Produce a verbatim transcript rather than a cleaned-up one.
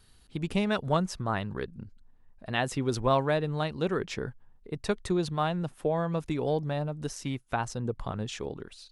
He became at once mind-ridden, and as he was well read in light literature, it took to his mind the form of the old man of the sea fastened upon his shoulders.